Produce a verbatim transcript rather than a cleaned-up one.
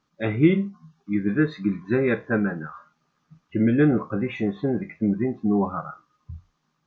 Ahil yebda seg Lezzayer Tamaneɣt, kemmlen leqdic-nsen deg temdint n Wehran.